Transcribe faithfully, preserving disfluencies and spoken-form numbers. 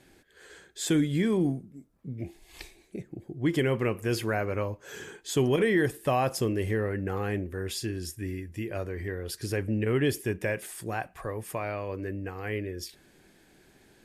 So you, we can open up this rabbit hole. So what are your thoughts on the Hero nine versus the, the other Heroes? Because I've noticed that that flat profile on the nine is